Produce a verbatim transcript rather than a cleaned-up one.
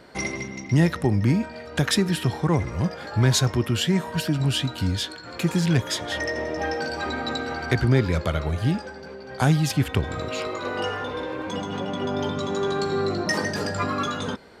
Μια εκπομπή ταξίδι στο χρόνο μέσα από τους ήχους της μουσικής και της λέξης. Επιμέλεια παραγωγή Άγης Γυφτόπουλος.